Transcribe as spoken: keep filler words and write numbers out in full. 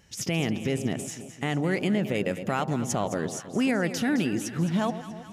stand business, and we're innovative problem solvers. We are attorneys who help